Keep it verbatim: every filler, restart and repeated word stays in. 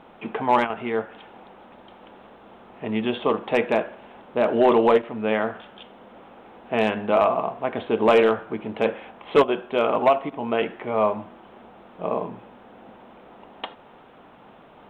you come around here and you just sort of take that, that wood away from there. And uh, like I said, later we can take, so that uh, a lot of people make um, um,